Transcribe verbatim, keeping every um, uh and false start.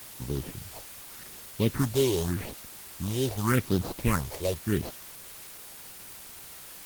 version. What you do is you use the reference counts like this.